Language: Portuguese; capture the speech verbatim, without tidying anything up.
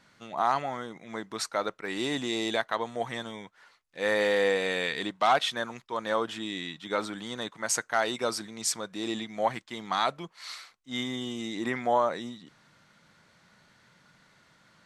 um, armam uma emboscada para ele, e ele acaba morrendo. É, ele bate, né, num tonel de, de gasolina e começa a cair gasolina em cima dele, ele morre queimado e ele morre.